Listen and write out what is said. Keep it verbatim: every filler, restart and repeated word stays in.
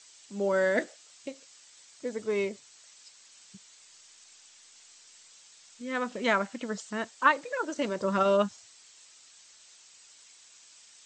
more like, physically. Yeah, but yeah, but fifty percent. I think I have the same mental health.